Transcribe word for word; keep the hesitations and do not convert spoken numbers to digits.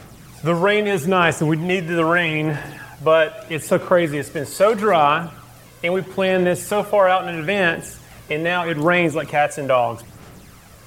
The rain is nice, and we needed the rain, but it's so crazy. It's been so dry, and we planned this so far out in advance, and now it rains like cats and dogs.